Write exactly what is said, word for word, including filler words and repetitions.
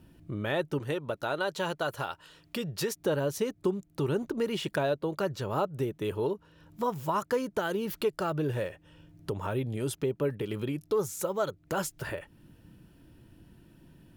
मैं तुम्हें बताना चाहता था कि जिस तरह से तुम तुरंत मेरी शिकायतों का जवाब देते हो, वह वाकई तारीफ़ के काबिल है। तुम्हारी न्यूज़पेपर डिलीवरी तो ज़बरदस्त है।